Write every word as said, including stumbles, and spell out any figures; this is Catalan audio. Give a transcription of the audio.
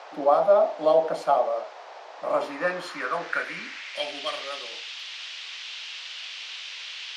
situada l'Alcassaba, residència del cadí o governador.